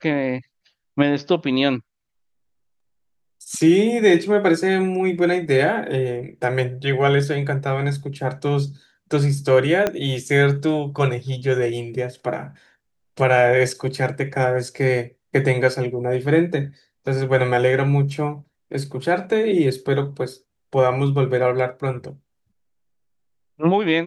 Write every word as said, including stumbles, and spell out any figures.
que me des tu opinión. Sí, de hecho me parece muy buena idea. Eh, también yo igual estoy encantado en escuchar tus, tus historias y ser tu conejillo de Indias para, para escucharte cada vez que, que tengas alguna diferente. Entonces, bueno, me alegra mucho escucharte y espero pues podamos volver a hablar pronto. Muy bien.